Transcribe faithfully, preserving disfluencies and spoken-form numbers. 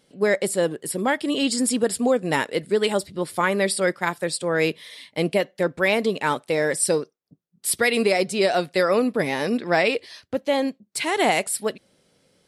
where it's a it's a marketing agency, but it's more than that. It really helps people find their story, craft their story, and get their branding out there. So spreading the idea of their own brand, right? But then TEDx, what